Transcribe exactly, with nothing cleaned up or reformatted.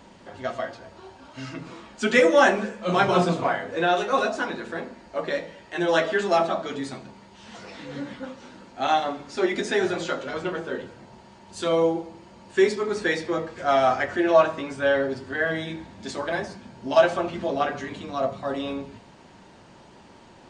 He got fired today. So day one, my boss was fired. And I was like, oh, that sounded different. Okay. And they're like, here's a laptop, go do something. Um, so you could say it was unstructured. I was number thirty. So Facebook was Facebook. Uh, I created a lot of things there. It was very disorganized. A lot of fun people, a lot of drinking, a lot of partying.